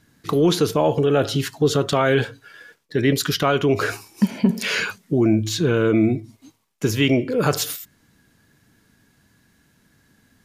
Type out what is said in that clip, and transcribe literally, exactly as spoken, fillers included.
groß. Das war auch ein relativ großer Teil der Lebensgestaltung. Und ähm, deswegen hat es